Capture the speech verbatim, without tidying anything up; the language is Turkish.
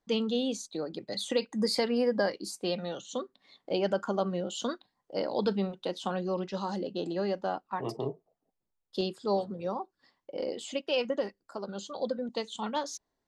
dengeyi istiyor gibi. Sürekli dışarıyı da isteyemiyorsun e, ya da kalamıyorsun. E, o da bir müddet sonra yorucu hale geliyor ya da artık hı hı. keyifli olmuyor. E, sürekli evde de kalamıyorsun. O da bir müddet sonra